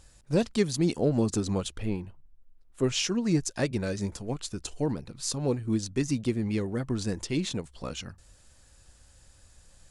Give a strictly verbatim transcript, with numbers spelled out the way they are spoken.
That gives me almost as much pain. For surely it's agonizing to watch the torment of someone who is busy giving me a representation of pleasure.